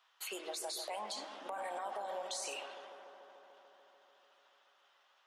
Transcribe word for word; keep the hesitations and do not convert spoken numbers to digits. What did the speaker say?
Fil es despenja, bona nova anuncia.